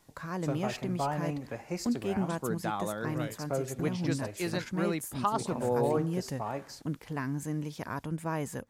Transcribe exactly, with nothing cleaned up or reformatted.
Vokale Mehrstimmigkeit und Gegenwartsmusik des einundzwanzigsten Jahrhunderts verschmelzen auf raffinierte und klangsinnliche Art und Weise,